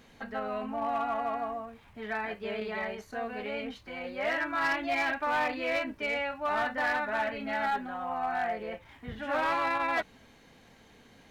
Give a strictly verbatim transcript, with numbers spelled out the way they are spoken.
Domoi, žadėjai sugrįžti ir mane paimti, o dabar nenori. Žodžiu.